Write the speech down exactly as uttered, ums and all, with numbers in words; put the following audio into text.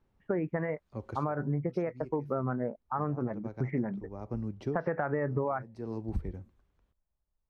তো এইখানে আমার নিজেকেই একটা খুব মানে আনন্দ লাগবে, খুশি লাগবে, সাথে তাদের দোয়া।